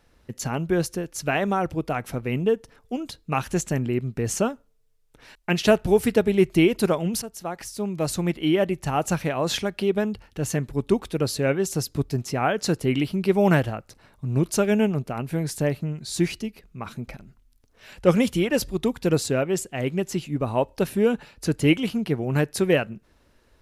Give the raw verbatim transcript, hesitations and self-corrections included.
Eine Zahnbürste zweimal pro Tag verwendet und macht es dein Leben besser? Anstatt Profitabilität oder Umsatzwachstum war somit eher die Tatsache ausschlaggebend, dass ein Produkt oder Service das Potenzial zur täglichen Gewohnheit hat und Nutzerinnen unter Anführungszeichen süchtig machen kann. Doch nicht jedes Produkt oder Service eignet sich überhaupt dafür, zur täglichen Gewohnheit zu werden.